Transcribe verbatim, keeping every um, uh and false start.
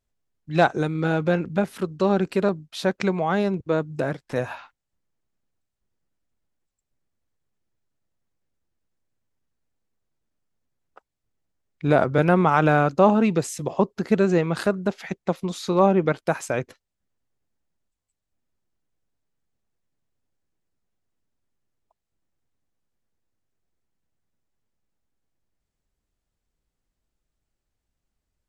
لا، لما بن- بفرد ظهري كده بشكل معين ببدأ ارتاح. لا، بنام على ظهري بس بحط كده زي مخدة في حتة في نص ظهري برتاح ساعتها.